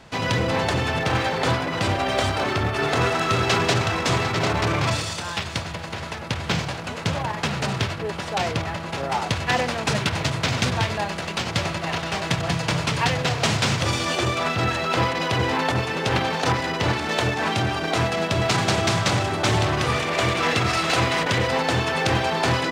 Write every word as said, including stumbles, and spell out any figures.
I don't know what it is. You find out I don't know